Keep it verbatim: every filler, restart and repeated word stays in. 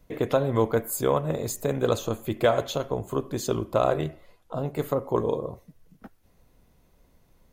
E che tale invocazione estende la sua efficacia con frutti salutari anche fra coloro